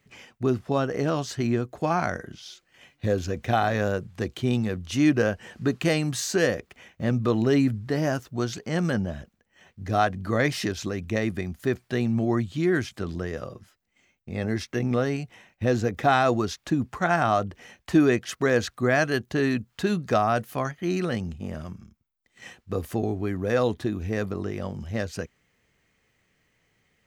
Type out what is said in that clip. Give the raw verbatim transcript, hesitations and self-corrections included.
with what else he acquires. Hezekiah, the king of Judah, became sick and believed death was imminent. God graciously gave him fifteen more years to live. Interestingly, Hezekiah was too proud to express gratitude to God for healing him. Before we rail too heavily on Hezekiah,